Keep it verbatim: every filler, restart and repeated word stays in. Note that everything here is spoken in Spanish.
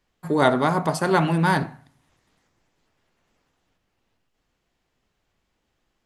jugar, vas a pasarla muy mal.